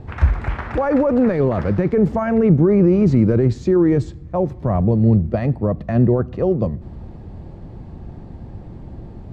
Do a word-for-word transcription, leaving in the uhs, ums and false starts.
Why wouldn't they love it? They can finally breathe easy that a serious health problem won't bankrupt and or kill them.